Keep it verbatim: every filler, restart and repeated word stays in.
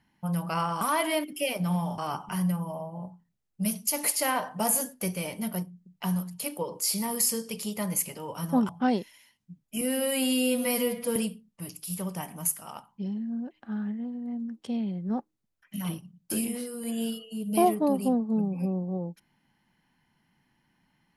ものが アールエムケー の、あ、あの、めちゃくちゃバズってて、なんか、あの、結構品薄って聞いたんですけど、あの、はい、はい。ユーイーメルトリップ聞いたことありますか？ ユーアールエムケー のリッはい。デプです。ューイーメほうほうルトリッほうほうほうプ。ほう。